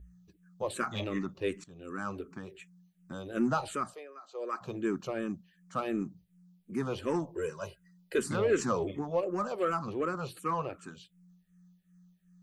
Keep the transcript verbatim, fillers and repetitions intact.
what's happening on the pitch and around the pitch. And and that's, I feel that's all I can do, try and try and give us hope, really. Because there is hope. Whatever happens, whatever's thrown at us,